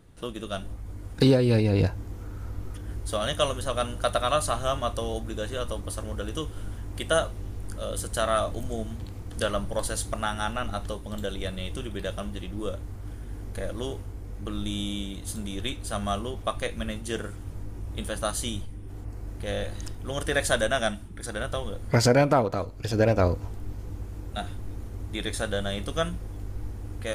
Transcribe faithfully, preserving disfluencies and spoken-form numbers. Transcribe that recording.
lo gitu kan? Iya iya iya iya. Soalnya kalau misalkan katakanlah saham atau obligasi atau pasar modal itu kita e, secara umum dalam proses penanganan atau pengendaliannya itu dibedakan menjadi dua. Kayak lu beli sendiri sama lu pakai manajer investasi. Kayak lu ngerti reksadana kan? Reksadana tahu nggak? Reksadana tahu tahu. Reksadana tahu. Nah di reksadana itu kan kayak